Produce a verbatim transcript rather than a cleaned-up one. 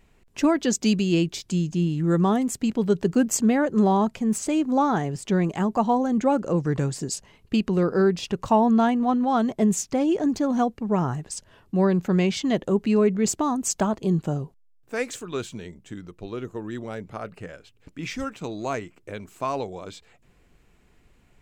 Georgia's D B H D D reminds people that the Good Samaritan Law can save lives during alcohol and drug overdoses. People are urged to call nine one one and stay until help arrives. More information at opioid response dot info. Thanks for listening to the Political Rewind podcast. Be sure to like and follow us